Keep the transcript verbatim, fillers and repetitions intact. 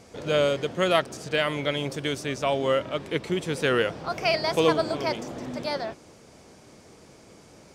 The, the product today I'm going to introduce is our Acuture area. Okay, let's Follow have a look at it together.